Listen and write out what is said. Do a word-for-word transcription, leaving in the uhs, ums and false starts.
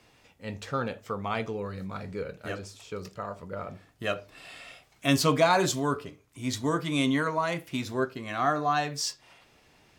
and turn it for my glory and my good. Yep. It just shows a powerful God. Yep. And so God is working. He's working in your life. He's working in our lives.